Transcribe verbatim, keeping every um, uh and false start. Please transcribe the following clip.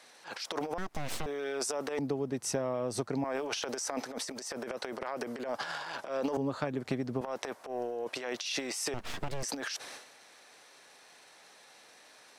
штурмувати. За день доводиться, зокрема, лише десантникам сімдесят дев'ятої бригади біля Новомихайлівки відбивати по п'ять-шість різних штурмів.